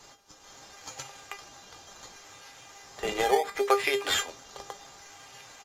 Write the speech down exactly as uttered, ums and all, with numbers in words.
Тренировки по фитнесу.